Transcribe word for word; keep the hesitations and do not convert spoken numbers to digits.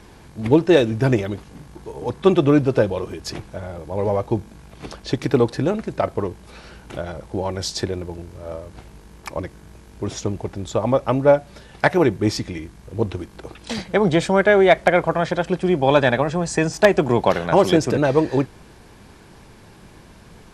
বলতে দ্বিধা নেই, আমি অত্যন্ত দরিদ্রতায় বড় হয়েছি। আমার বাবা খুব শিক্ষিত লোক ছিলেন, কিন্তু তারপরেও খুব অনেস্ট ছিলেন এবং অনেক পরিশ্রম করতেন। সো আমরা একেবারে বেসিক্যালি মধ্যবিত্ত। এবং যে সময়টা ওই এক টাকার ঘটনা, সেটা আসলে চুরি বলা যায় না, কারণ সময় সেন্সটাই তো গ্রো করে না। আমার সেন্সটা না, এবং ওই